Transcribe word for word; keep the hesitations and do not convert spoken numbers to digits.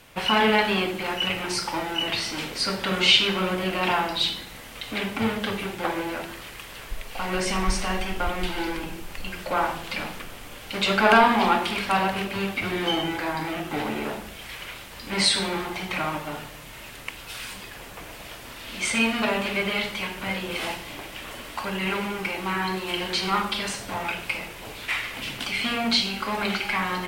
fare la nebbia per nascondersi sotto lo scivolo dei garage, nel punto più buio, quando siamo stati bambini, in quattro, e giocavamo a chi fa la pipì più lunga nel buio. Nessuno ti trova. Mi sembra di vederti apparire con le lunghe mani e le ginocchia sporche. Ti fingi come il cane